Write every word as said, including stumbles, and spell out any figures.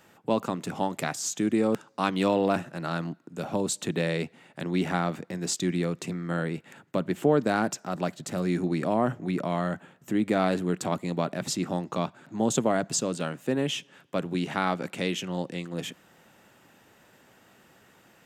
Welcome to Honcast Studio. I'm Jolle and I'm the host today, and we have in the studio Tim Murray. But before that, I'd like to tell you who we are. We are three guys. We're talking about F C Honka. Most of our episodes are in Finnish, but we have occasional English.